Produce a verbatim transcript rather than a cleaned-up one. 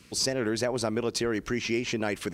Senators. That was on Military Appreciation Night for